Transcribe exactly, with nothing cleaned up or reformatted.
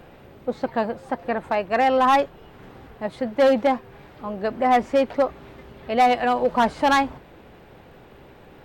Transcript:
u sacrifice gareyn lahay nafsadeyda on gabdhaha sayto ilaahay inuu u kaashanay